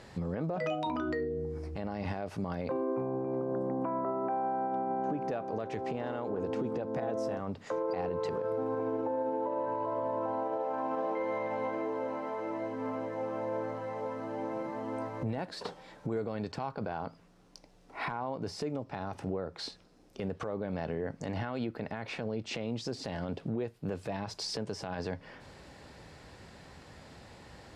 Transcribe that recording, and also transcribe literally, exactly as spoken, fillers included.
marimba, and I have my tweaked up electric piano with a tweaked up pad sound added to it. Next, we're going to talk about how the signal path works in the program editor and how you can actually change the sound with the V A S T synthesizer.